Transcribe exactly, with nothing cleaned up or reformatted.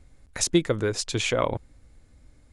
I speak of this to show